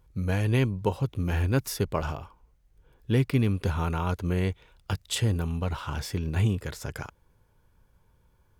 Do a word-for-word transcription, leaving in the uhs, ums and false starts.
میں نے بہت محنت سے پڑھا لیکن امتحانات میں اچھے نمبر حاصل نہیں کر سکا۔